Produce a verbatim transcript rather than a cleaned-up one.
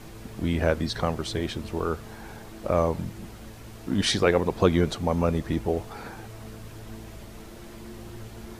we had these conversations where um, she's like, I'm going to plug you into my money, people.